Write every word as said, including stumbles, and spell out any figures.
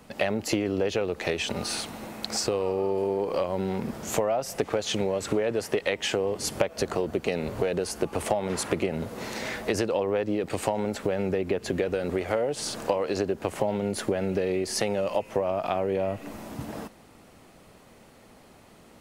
empty leisure locations. So um, for us the question was, where does the actual spectacle begin? Where does the performance begin? Is it already a performance when they get together and rehearse, or is it a performance when they sing an opera aria?